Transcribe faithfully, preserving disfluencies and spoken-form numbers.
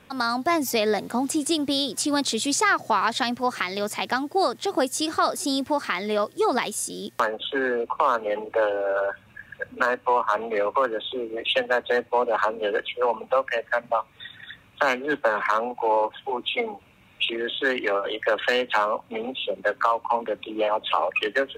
忙伴随冷空气进逼，气温持续下滑。上一波寒流才刚过，这回七号新一波寒流又来袭。不管是跨年的那一波寒流，或者是现在这一波的寒流的，其实我们都可以看到，在日本、韩国附近，其实是有一个非常明显的高空的低压槽，也就是